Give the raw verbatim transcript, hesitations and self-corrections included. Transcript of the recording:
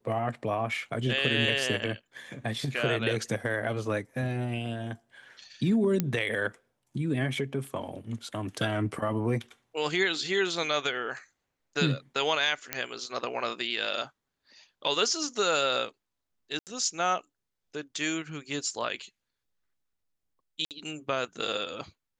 Bosh, Blosh. I just put it next to Eh, her. I just put it got it. next to her. I was like, eh, you were there. You answered the phone sometime, probably. Well, here's here's another. The Hmm. the one after him is another one of the. Uh, oh, this is the. Is this not the dude who gets like eaten by the?